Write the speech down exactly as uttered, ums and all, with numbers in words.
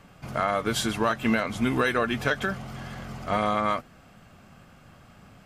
Uh, this is Rocky Mountain's new radar detector. Uh,